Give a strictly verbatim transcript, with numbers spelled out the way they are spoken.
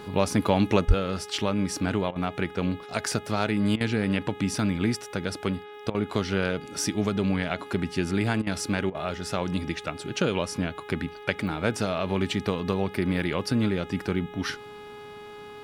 vlastne komplet s členmi Smeru, ale napriek tomu, ak sa tvári nie, že je nepopísaný list, tak aspoň toľko, že si uvedomuje ako keby tie zlyhania Smeru a že sa od nich dištancuje, čo je vlastne ako keby pekná vec a, a voliči to do veľkej miery ocenili a tí, ktorí už